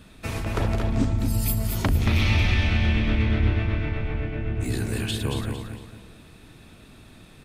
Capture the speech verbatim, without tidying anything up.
These are their stories.